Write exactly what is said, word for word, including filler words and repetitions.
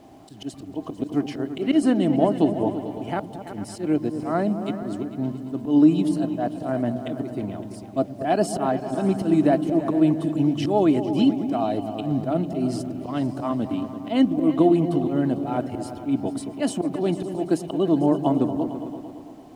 It's just a book of literature. It is an immortal book. We have to consider the time it was written, the beliefs at that time, and everything else. But that aside, let me tell you that you're going to enjoy a deep dive in Dante's Divine Comedy, and we're going to learn about his three books. Yes, we're going to focus a little more on the book